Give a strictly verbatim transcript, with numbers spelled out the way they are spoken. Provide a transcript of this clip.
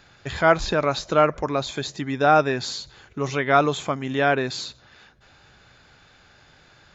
dejarse arrastrar por las festividades, los regalos familiares,